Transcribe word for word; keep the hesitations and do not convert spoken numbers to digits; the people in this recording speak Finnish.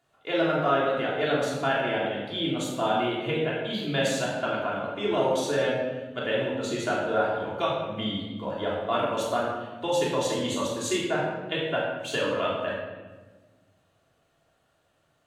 elämäntaidot ja elämässä pärjääminen kiinnostaa, niin heitä ihmeessä tämä kanava tilaukseen. Mä teen uutta sisältöä joka viikko ja arvostan tosi tosi isosti sitä, että seuraatte.